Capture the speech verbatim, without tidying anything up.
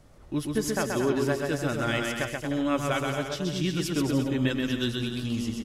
Os pescadores artesanais que atuam nas águas atingidas pelo rompimento de dois mil e quinze